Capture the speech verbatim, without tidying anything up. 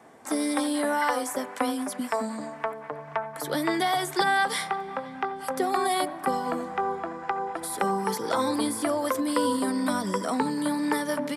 in your eyes that brings me home. 'Cause when there's love, you don't let go. So as long as you're with me, you're not alone, you'll never be